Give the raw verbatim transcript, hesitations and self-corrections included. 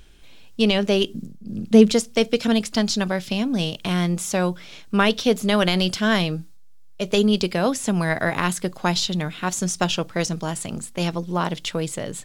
You know, they, they've just, they've become an extension of our family. And so my kids know at any time, if they need to go somewhere or ask a question or have some special prayers and blessings, they have a lot of choices.